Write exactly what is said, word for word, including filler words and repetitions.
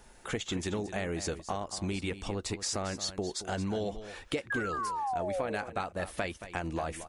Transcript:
Christians in all areas of arts, media, politics, science, sports and more get grilled. Uh, we find out about their faith and life